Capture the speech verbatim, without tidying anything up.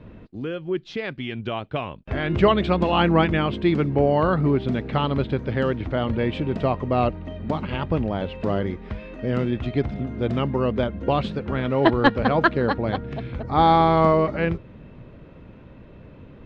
live with champion dot com. And joining us on the line right now, Stephen Moore, who is an economist at the Heritage Foundation, to talk about what happened last Friday. You know, did you get the, the number of that bus that ran over the health care plan? Uh, and